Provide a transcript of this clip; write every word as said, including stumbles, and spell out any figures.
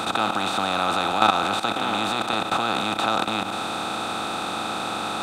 up recently, and I was like, wow, just like the music they put, you tell you